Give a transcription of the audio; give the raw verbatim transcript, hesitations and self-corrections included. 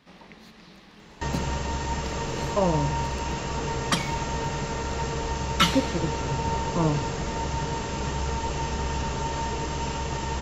어. 그치, 그치. 어.